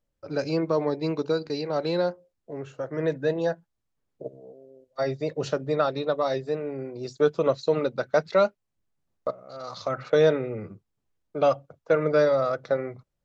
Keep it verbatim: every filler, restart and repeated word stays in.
لاقيين بقى معيدين جداد جايين علينا ومش فاهمين الدنيا، وعايزين وشادين علينا بقى، عايزين يثبتوا نفسهم للدكاترة. حرفيا لا، الترم ده كان